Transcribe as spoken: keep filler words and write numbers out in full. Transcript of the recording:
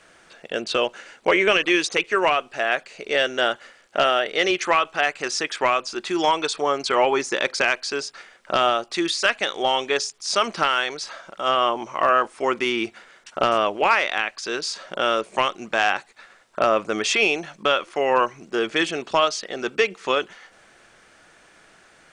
And so what you're going to do is take your rod pack, and uh, uh, and each rod pack has six rods. The two longest ones are always the x-axis. Uh, two second longest sometimes um, are for the uh, y-axis, uh, front and back of the machine, but for the Vision Plus and the Bigfoot,